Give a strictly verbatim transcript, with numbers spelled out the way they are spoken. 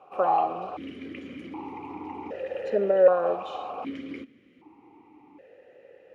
friend, to merge,